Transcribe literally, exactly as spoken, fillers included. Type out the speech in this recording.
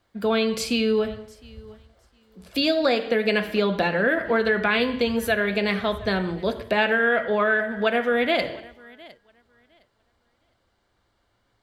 going to feel like they're going to feel better, or they're buying things that are going to help them look better, or whatever it is.